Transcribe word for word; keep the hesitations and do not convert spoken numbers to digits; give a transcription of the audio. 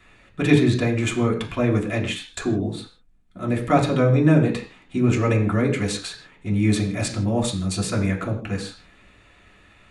But it is dangerous work to play with edged tools, and if Pratt had only known it, he was running great risks in using Esther Mawson as a semi-accomplice.